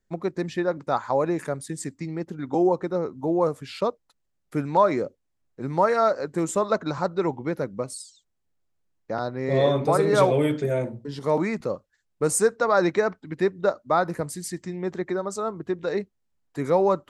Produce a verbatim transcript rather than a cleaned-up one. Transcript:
ممكن تمشي لك بتاع حوالي خمسين ستين متر لجوه كده، جوه في الشط، في الميه. الميه توصل لك لحد ركبتك بس، يعني اه انت قصدك مش الميه غويط يعني. مش غويطه. بس انت بعد كده بت- بتبدا بعد خمسين ستين متر كده مثلا، بتبدا ايه، تغوط